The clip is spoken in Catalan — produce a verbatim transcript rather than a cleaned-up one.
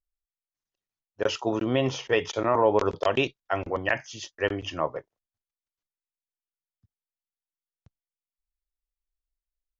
Descobriments fets en el laboratori han guanyat sis premis Nobel.